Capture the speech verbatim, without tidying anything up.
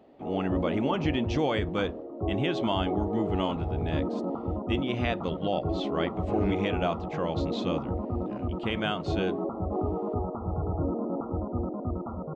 on everybody. He wanted you to enjoy it, but in his mind, we're moving on to the next. Then you had the loss, right, before we headed out to Charleston Southern. He came out and said,